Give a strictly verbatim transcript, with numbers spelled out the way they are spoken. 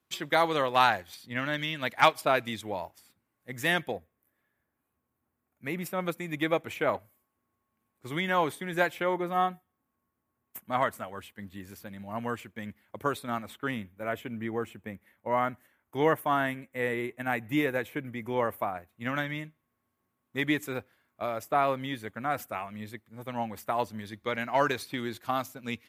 worship God with our lives. You know what I mean? Like outside these walls. Example, maybe some of us need to give up a show. Because we know as soon as that show goes on, my heart's not worshiping Jesus anymore. I'm worshiping a person on a screen that I shouldn't be worshiping. Or I'm glorifying a an idea that shouldn't be glorified. You know what I mean? Maybe it's a, a style of music, or not a style of music, nothing wrong with styles of music, but an artist who is constantly